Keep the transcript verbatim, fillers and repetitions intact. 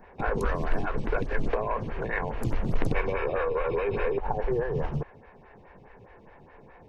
I will. I have second thoughts now. And uh, uh, I hear you.